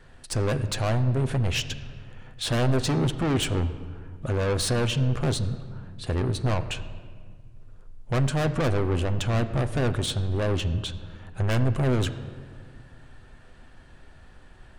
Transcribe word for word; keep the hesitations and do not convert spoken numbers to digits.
to let the tying be finished, saying that it was brutal, although a surgeon present said it was not. One tied brother was untied by Ferguson, the agent, and then the brothers